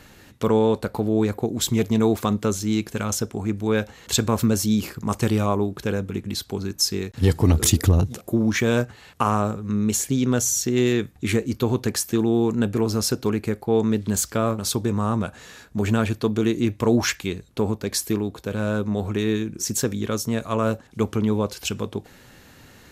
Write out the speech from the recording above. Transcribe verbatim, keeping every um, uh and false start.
pro takovou jako usměrněnou fantazii, která se pohybuje třeba v mezích materiálů, které byly k dispozici. Jako například? Kůže. A myslíme si, že i toho textilu nebylo zase tolik, jako my dneska na sobě máme. Možná, že to byly i proužky toho textilu, které mohly sice výrazně, ale doplňovat třeba tu